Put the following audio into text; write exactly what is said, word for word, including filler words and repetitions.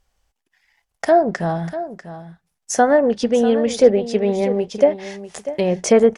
Kanka, sanırım iki bin yirmi üçte ya da iki bin yirmi ikide e, T R